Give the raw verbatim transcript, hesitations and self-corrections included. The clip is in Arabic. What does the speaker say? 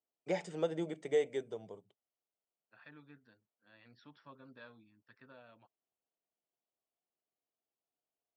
نجحت في المادة دي وجِبت جيد جدًا برضه. ده حلو جدًا، آآ يعني صُدفة جامدة أوي، أنت كده م